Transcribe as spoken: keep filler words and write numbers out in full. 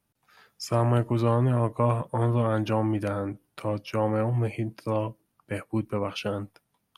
سرمایه‌گذاران آگاه آن را انجام می‌دهند تا جامعه و محیط را بهبود ببخشند.